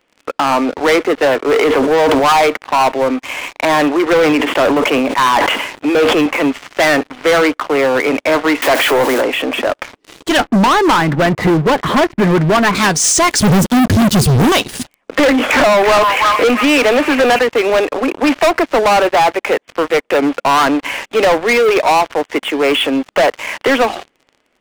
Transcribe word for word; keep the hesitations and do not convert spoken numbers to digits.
Um, rape is a is a worldwide problem, and we really need to start looking at making consent very clear in every sexual relationship. You know, my mind went to what husband would want to have sex with his unconscious wife? There you go. Well, indeed, and this is another thing. When we, we focus a lot as advocates for victims on, you know, really awful situations, but there's a